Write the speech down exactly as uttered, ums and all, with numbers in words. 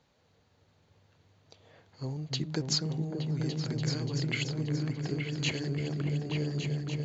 а он тебя целует говорит что любит